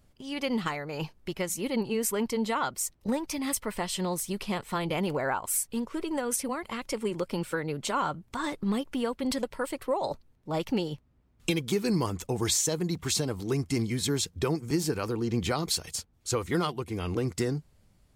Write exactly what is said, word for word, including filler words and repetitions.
You didn't hire me because you didn't use LinkedIn Jobs. LinkedIn has professionals you can't find anywhere else, including those who aren't actively looking for a new job, but might be open to the perfect role, like me. In a given month, over seventy percent of LinkedIn users don't visit other leading job sites. So if you're not looking on LinkedIn,